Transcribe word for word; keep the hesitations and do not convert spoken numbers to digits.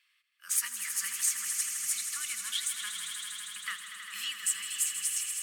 самих зависимостей на территории нашей страны. Итак, виды зависимости